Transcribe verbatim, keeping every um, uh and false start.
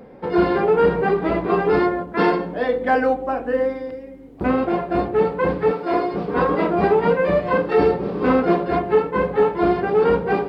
Et galopade.